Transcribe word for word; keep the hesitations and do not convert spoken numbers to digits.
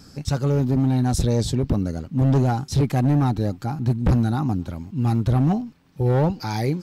సకల విధములైన శ్రేయస్సులు పొందగలం. ముందుగా శ్రీ కన్యమాత యొక్క దిగ్బంధన మంత్రము. మంత్రము ఓం ఐం